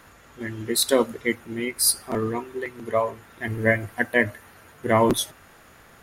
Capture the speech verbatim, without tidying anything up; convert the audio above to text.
When disturbed, it makes a rumbling growl, and when attacked, growls.